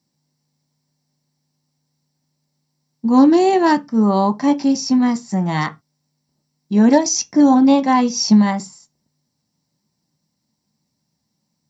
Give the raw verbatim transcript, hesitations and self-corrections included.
ご迷惑をおかけしますが、よろしくお願いします。